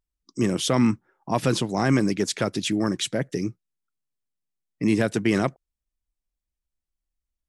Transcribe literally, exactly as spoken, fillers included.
you know, some offensive lineman that gets cut that you weren't expecting, and you'd have to be an up.